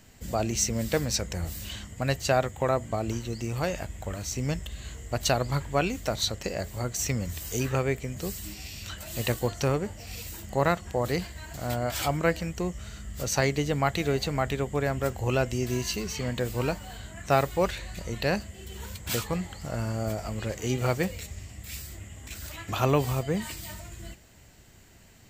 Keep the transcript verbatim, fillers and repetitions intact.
বালি সিমেন্টটা মেশাতে হবে। মানে চার কড়া বালি যদি হয় এক কড়া সিমেন্ট, বা চার ভাগ বালি তার সাথে এক ভাগ সিমেন্ট, এইভাবে কিন্তু এটা করতে হবে। করার পরে আমরা কিন্তু সাইডে যে মাটি রয়েছে মাটির ওপরে আমরা ঘোলা দিয়ে দিয়েছি, সিমেন্টের ঘোলা। তারপর এটা দেখুন আমরা এইভাবে ভালোভাবে